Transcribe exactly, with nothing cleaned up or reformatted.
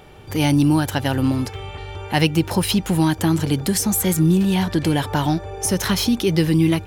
et animaux à travers le monde. Avec des profits pouvant atteindre les deux cent seize milliards de dollars par an, ce trafic est devenu la